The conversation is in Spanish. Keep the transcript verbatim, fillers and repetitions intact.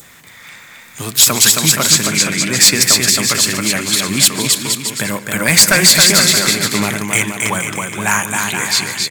Nosotros estamos, estamos aquí para servir a la iglesia, estamos aquí para servir a los obispos, pero, pero esta decisión se tiene que tomar el pueblo, la iglesia.